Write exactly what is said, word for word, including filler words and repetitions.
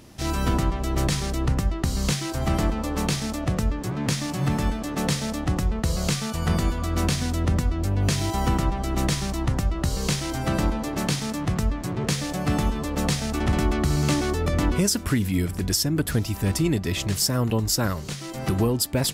Here's a preview of the December twenty thirteen edition of Sound on Sound, the world's best